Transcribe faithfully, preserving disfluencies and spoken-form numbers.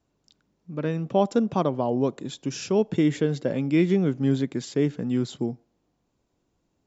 but an important part of our work is to show patients that engaging with music is safe and useful